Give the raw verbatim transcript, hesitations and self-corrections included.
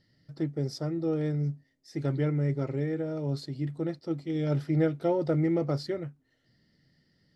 Estoy pensando en si cambiarme de carrera o seguir con esto que al fin y al cabo también me apasiona.